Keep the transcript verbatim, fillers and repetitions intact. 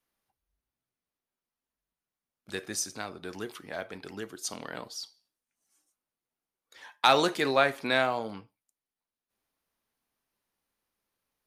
that this is not a delivery. I've been delivered somewhere else. I look at life now